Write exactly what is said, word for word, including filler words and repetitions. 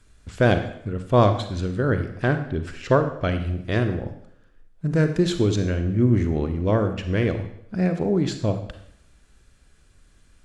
The fact that a fox is a very active, sharp-biting animal, and that this was an unusually large male, I have always thought.